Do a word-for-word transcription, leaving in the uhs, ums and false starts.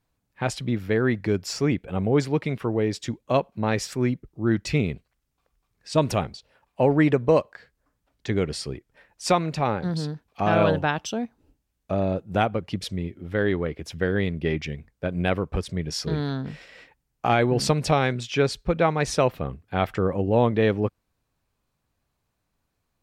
has to be very good sleep. And I'm always looking for ways to up my sleep routine. Sometimes I'll read a book to go to sleep. Sometimes mm-hmm. I'll... Oh, The Bachelor? Uh, that book keeps me very awake. It's very engaging. That never puts me to sleep. Mm. I will mm. sometimes just put down my cell phone after a long day of looking